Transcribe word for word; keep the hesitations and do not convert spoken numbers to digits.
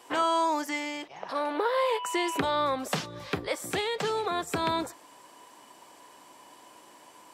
knows it. All my ex's moms listen to my songs.